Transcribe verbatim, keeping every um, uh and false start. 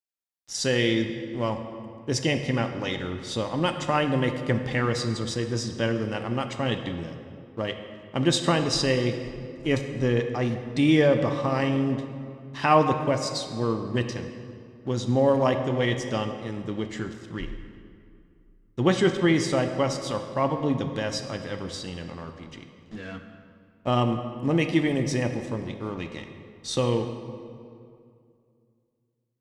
say, well, this game came out later, so I'm not trying to make comparisons or say this is better than that. I'm not trying to do that, right? I'm just trying to say if the idea behind how the quests were written was more like the way it's done in The Witcher three. The Witcher three's side quests are probably the best I've ever seen in an R P G. Yeah. Um, let me give you an example from the early game. So,